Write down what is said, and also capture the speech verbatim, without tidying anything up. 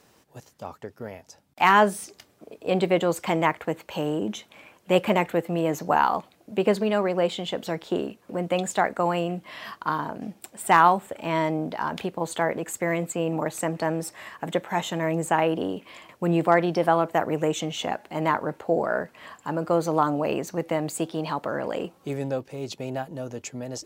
with Doctor Grant. As individuals connect with Paige, they connect with me as well, because we know relationships are key. When things start going um, south and uh, people start experiencing more symptoms of depression or anxiety, when you've already developed that relationship and that rapport, um, it goes a long ways with them seeking help early. Even though Paige may not know the tremendous